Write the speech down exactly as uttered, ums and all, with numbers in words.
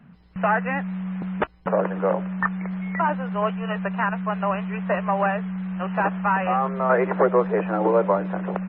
Sergeant? Sergeant, go. Advises all units accounted for, no injuries to M O S, no shots fired. Um, uh, eighty-fourth location, I will advise Central.